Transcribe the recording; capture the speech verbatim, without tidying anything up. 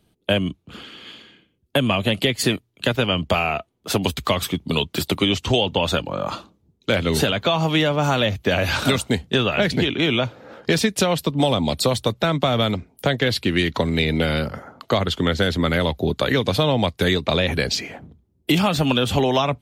En, en mä oikein keksi kätevämpää semmoista kaksikymmentä minuuttista kuin just huoltoasemoja. Lehdellä. Siellä kahvia, vähän lehteä ja just niin. Jotain. Eiks niin? Kyllä. Ja sit sä ostat molemmat. Sä ostat tämän päivän, tämän keskiviikon, niin kahdeskymmenesensimmäinen elokuuta Ilta-Sanomat ja Ilta-lehden siihen. Ihan semmoinen, jos haluaa larp,